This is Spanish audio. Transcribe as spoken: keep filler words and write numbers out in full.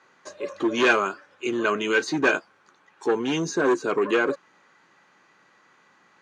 estudiaba en la universidad, comienza a desarrollar